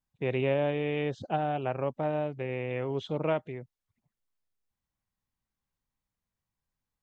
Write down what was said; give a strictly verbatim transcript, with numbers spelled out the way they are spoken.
Sería es a la ropa de uso rápido.